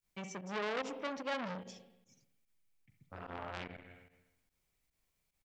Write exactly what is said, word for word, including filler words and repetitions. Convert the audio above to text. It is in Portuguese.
Essa de hoje para antigamente.